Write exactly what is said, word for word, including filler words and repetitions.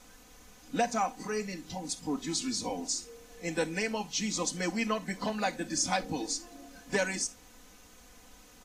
Let our praying in tongues produce results. In the name of Jesus, may we not become like the disciples. There is